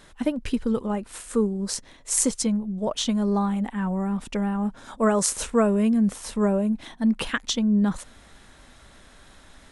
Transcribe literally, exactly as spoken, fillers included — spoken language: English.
I think people look like fools, sitting watching a line hour after hour, or else throwing and throwing and catching nothing.